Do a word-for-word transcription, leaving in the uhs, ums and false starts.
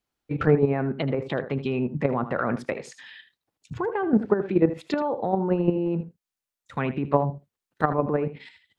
premium and they start thinking they want their own space. four thousand square feet is still only twenty people, probably.